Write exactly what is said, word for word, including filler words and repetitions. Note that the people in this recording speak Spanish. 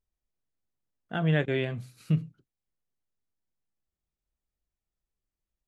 Ah, mira qué bien.